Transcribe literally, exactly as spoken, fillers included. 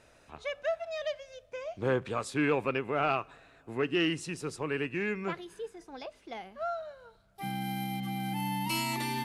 Je peux venir le visiter? Mais bien sûr, venez voir. Vous voyez, ici, ce sont les légumes. Par ici, ce sont les fleurs. Oh.